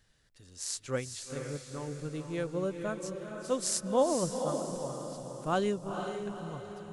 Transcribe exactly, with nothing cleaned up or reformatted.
'Tis a strange thing that nobody here will advance so small a sum upon so valuable a commodity.